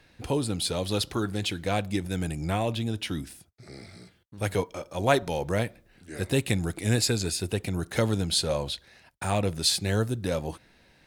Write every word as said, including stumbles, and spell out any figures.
impose themselves, lest peradventure God give them an acknowledging of the truth. Mm-hmm. Like a, a light bulb, right? Yeah. That they can, and it says this, that they can recover themselves out of the snare of the devil.